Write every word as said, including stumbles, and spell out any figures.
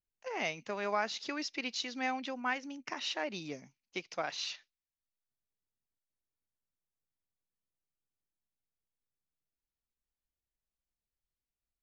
É, então eu acho que o espiritismo é onde eu mais me encaixaria. O que que tu acha?